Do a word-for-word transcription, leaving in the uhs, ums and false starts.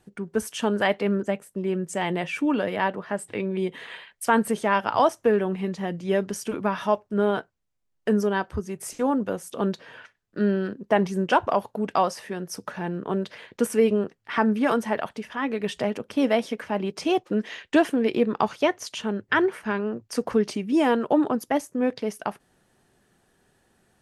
du bist schon seit dem sechsten Lebensjahr in der Schule, ja, du hast irgendwie zwanzig Jahre Ausbildung hinter dir, bis du überhaupt ne, in so einer Position bist und mh, dann diesen Job auch gut ausführen zu können. Und deswegen haben wir uns halt auch die Frage gestellt, okay, welche Qualitäten dürfen wir eben auch jetzt schon anfangen zu kultivieren, um uns bestmöglichst auf